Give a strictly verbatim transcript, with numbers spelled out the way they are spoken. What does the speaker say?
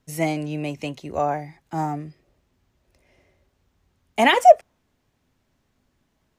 than you may think you are. Um, and I did